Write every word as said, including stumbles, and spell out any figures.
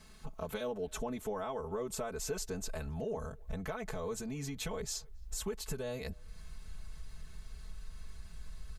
Available twenty-four hour roadside assistance and more, and Geico is an easy choice. Switch today and